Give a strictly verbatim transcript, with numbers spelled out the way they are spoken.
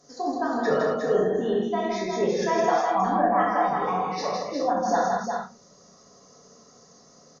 送葬者自第三十届摔跤狂热大赛以来首次亮相。